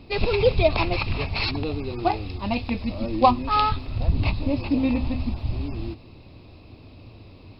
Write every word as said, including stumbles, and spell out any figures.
Les fonditaires, avec... Ouais, avec le petit pois. Ah, laisse-moi le petit